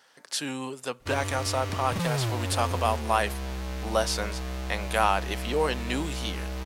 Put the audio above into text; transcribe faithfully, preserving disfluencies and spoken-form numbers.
To the Back Outside Podcast, where we talk about life, lessons, and God. If you're new here,